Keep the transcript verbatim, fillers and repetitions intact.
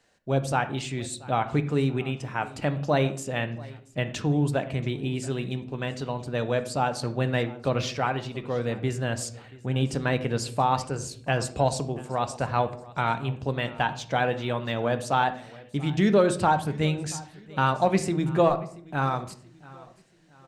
website issues uh, quickly. We need to have templates and and tools that can be easily implemented onto their website. So when they've got a strategy to grow their business, we need to make it as fast as, as possible for us to help uh, implement that strategy on their website. If you do those types of things, uh, obviously we've got um,